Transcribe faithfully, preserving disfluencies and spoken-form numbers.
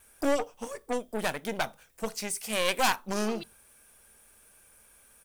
กูกูกูอยากจะกินแบบพวกชีสเค้กอะมึง